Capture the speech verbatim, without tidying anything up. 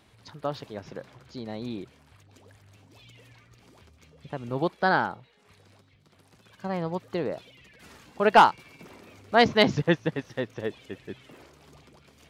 ちゃんと倒した気がする。こっちいない。多分登ったな。かなり登ってるべ。これか。ナイスナイスナイスナイスナイスナイスナイス。